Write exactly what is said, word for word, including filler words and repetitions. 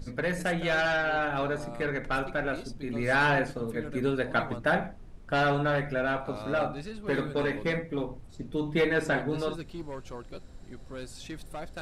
La empresa ya ahora sí que reparta las utilidades o retiros de capital, cada una declarada por su lado. Pero por ejemplo, si tú tienes algunos